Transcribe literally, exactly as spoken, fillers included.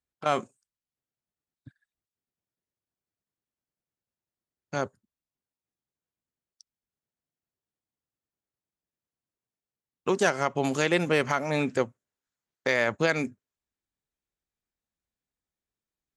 ครับ ครับ รู้จักครับ ผมเคยเล่นไปพักหนึ่ง แต่ แต่เพื่อน